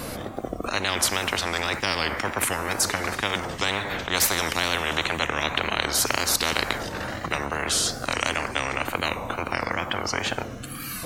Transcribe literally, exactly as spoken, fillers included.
announcement or something like that, like per performance kind of code thing. I guess the compiler maybe can better optimize uh, static numbers. I, I don't know enough about compiler optimization.